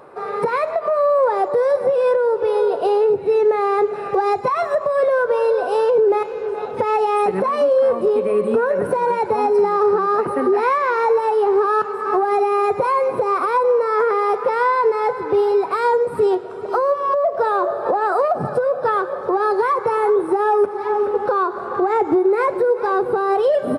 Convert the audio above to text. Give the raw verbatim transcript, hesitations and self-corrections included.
تنمو وتظهر بالاهتمام وتذبل بالإهمال، فيا سيدي كنت لدى الله لا عليها، ولا تنسى أنها كانت بالأمس أمك وأختك وغدا زوجك وابنتك فريضة.